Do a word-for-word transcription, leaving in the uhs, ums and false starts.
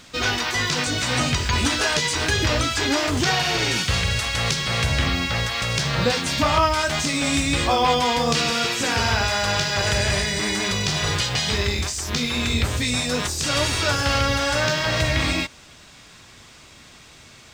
Let's party all the time. Makes me feel so fine.